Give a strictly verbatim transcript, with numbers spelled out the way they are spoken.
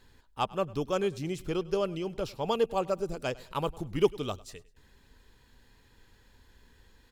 আপনার দোকানের জিনিস ফেরত দেওয়ার নিয়মটা সমানে পাল্টাতে থাকায় আমার খুব বিরক্ত লাগছে।